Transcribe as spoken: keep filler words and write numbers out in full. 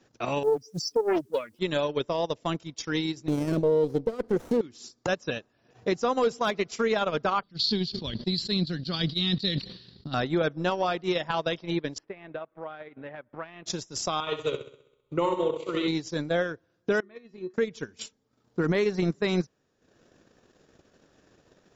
Oh, it's the storybook, you know, with all the funky trees and the animals, the Doctor Seuss, that's it. It's almost like a tree out of a Doctor Seuss book. These things are gigantic. Uh, you have no idea how they can even stand upright, and they have branches the size of normal trees, and they're they're amazing creatures. They're amazing things.